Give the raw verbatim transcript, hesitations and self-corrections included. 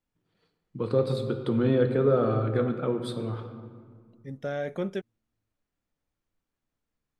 بطاطس بالتومية كده، جامد قوي بصراحة. انت كنت